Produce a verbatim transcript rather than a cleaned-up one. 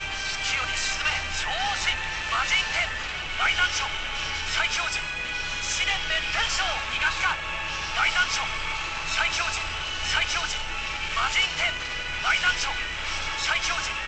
気を沈め超神魔人剣大難所最強時試練滅天章磨きか大難所最強時最強時魔人剣大難所最強時